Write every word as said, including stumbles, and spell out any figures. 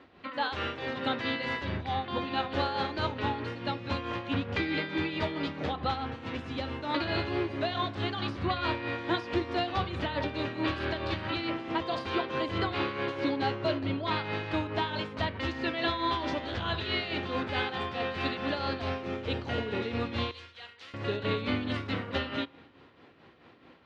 Ça, tout un bilet se prend pour une armoire normande, c'est un peu ridicule et puis on n'y croit pas. Et si afin de vous faire entrer dans l'histoire, un sculpteur envisage de vous statifier, attention président, si on a bonne mémoire, tôt ou tard les statues se mélangent au gravier, tôt ou tard la statue se déboulonne, écroule les momies, les cartes se réunissent.